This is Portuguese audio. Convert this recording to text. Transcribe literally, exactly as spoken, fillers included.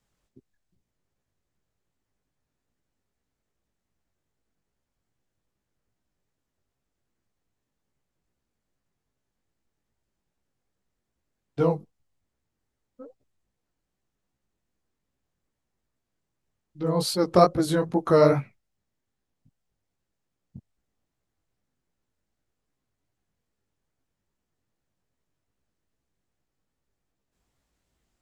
Então, deu um setupzinho pro cara.